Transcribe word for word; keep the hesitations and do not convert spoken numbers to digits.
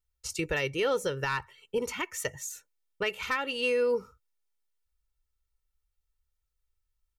stupid ideals of that in Texas. Like, how do you,